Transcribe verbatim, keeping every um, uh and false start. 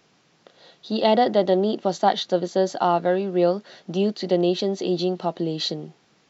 he added that the need for such services are very real due to the nation's ageing population